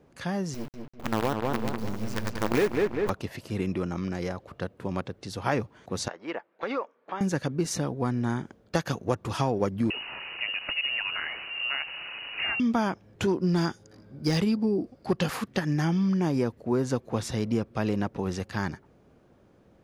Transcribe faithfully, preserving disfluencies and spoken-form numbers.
kazi kuna watu wanaojiingiza katika ule wakifikiri ndio namna ya kutatua matatizo hayo kwa ajira. Kwa hiyo kwanza kabisa wanataka watu hao wajue kwamba tuna jaribu kutafuta namna ya kuweza kuwasaidia pale inapowezekana.